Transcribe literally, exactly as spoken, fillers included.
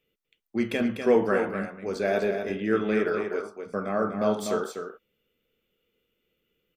Weekend, Weekend programming, programming was added a year later with, with Bernard Meltzer